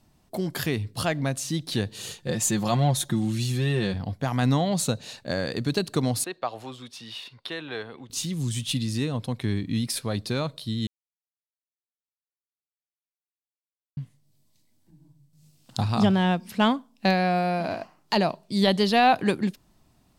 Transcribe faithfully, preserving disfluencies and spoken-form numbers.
concret, pragmatique, euh, c'est vraiment ce que vous vivez en permanence. Euh, et peut-être commencer par vos outils. Quels outils vous utilisez en tant que U X Writer qui... Ah ah. Il y en a plein. Euh, alors, il y a déjà... Le, le